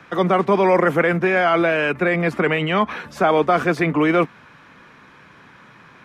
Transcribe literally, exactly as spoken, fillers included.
A contar todo lo referente al eh, tren extremeño, sabotajes incluidos.